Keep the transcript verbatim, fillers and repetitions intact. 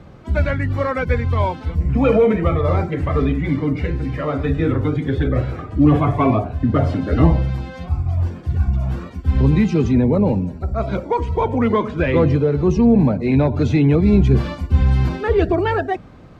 dell'incorona di Tokyo. Due uomini vanno davanti e fanno dei giri concentrici avanti e dietro, così che sembra una farfalla impazzita, no? Condicio sine qua non. Vox populi vox dei. Cogito ergo sum, e in hoc signo vince. Meglio tornare vecchio.